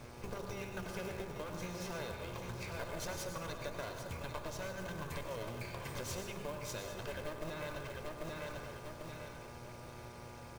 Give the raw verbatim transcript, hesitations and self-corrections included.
Ito tiyak na Philippine Bonsai Society at isa sa mga nagtatas na mapasanan ng mga Pinoy sa sining bonsai na kagababahan ng kagababahan ng